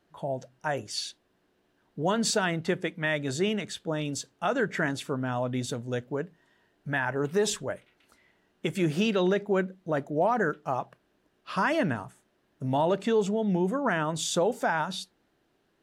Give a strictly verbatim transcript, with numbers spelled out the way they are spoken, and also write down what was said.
called ice. One scientific magazine explains other transfer maladies of liquid matter this way. If you heat a liquid like water up high enough, the molecules will move around so fast